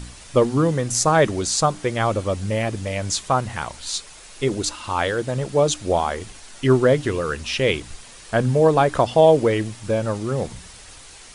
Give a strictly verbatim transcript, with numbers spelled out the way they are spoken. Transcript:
The room inside was something out of a madman's funhouse. It was higher than it was wide, irregular in shape, and more like a hallway than a room.